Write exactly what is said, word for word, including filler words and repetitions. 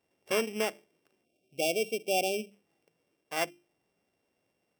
friends मैं दावे से कह रहा हूँ आप